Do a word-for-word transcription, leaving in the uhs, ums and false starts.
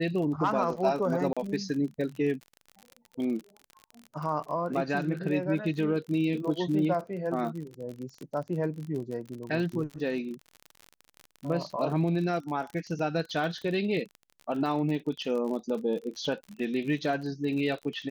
दे दो उनको, हाँ हाँ वो बाजार तो है मतलब कि, ऑफिस से निकल के। हम्म। हाँ और एक बाजार चीज में ये भी रहेगा खरीदने ना की कि जरूरत नहीं है, लोगों कुछ की नहीं है। काफी हेल्प हाँ, भी हो जाएगी, इससे काफी हेल्प भी हो जाएगी लोगों हेल्प की। हो जाएगी। हाँ बस, और और हम उन्हें ना मार्केट से ज्यादा चार्ज करेंगे, और ना उन्हें कुछ अ, मतलब एक्स्ट्रा डिलीवरी चार्जेस लेंगे या कुछ